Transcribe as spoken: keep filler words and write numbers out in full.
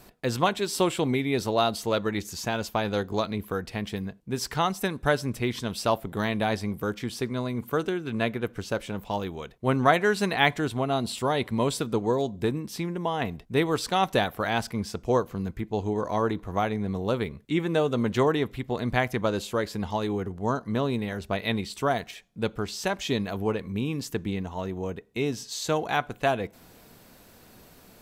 As much as social media has allowed celebrities to satisfy their gluttony for attention, this constant presentation of self-aggrandizing virtue signaling furthered the negative perception of Hollywood. When writers and actors went on strike, most of the world didn't seem to mind. They were scoffed at for asking support from the people who were already providing them a living. Even though the majority of people impacted by the strikes in Hollywood weren't millionaires by any stretch, the perception of what it means to be in Hollywood is so apathetic